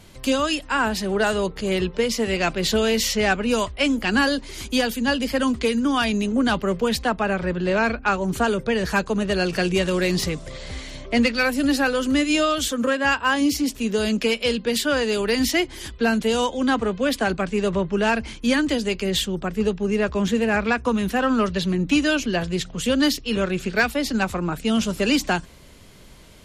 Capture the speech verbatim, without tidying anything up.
que hoy ha asegurado que el P S D G P S O E se abrió en canal y al final dijeron que no hay ninguna propuesta para relevar a Gonzalo Pérez Jácome de la alcaldía de Ourense. En declaraciones a los medios, Rueda ha insistido en que el P S O E de Ourense planteó una propuesta al Partido Popular y antes de que su partido pudiera considerarla, comenzaron los desmentidos, las discusiones y los rifirrafes en la formación socialista.